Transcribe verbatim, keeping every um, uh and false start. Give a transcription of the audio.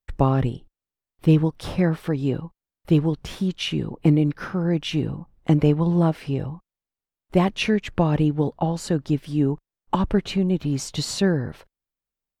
body. They will care for you. They will teach you and encourage you, and they will love you. That church body will also give you opportunities to serve.